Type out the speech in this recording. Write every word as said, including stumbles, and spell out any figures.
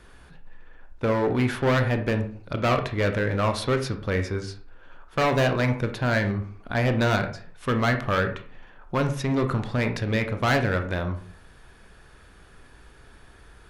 Though we four had been about together in all sorts of places, for all that length of time I had not, for my part, one single complaint to make of either of them.